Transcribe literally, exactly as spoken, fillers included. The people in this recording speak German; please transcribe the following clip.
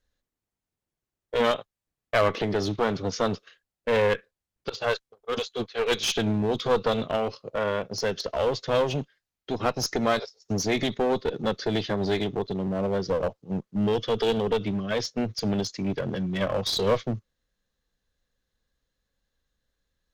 Ja, ja, aber klingt ja super interessant. Äh, das heißt, würdest du theoretisch den Motor dann auch äh, selbst austauschen? Du hattest gemeint, es ist ein Segelboot. Natürlich haben Segelboote normalerweise auch einen Motor drin oder die meisten, zumindest die, die dann im Meer auch surfen.